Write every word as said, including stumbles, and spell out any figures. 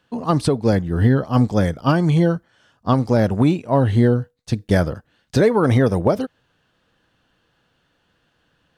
I'm so glad you're here. I'm glad I'm here. I'm glad we are here together. Today we're going to hear the weather.